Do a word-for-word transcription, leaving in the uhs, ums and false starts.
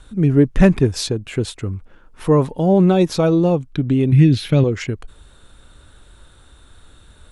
Me repenteth, said Tristram, for of all knights I love to be in his fellowship.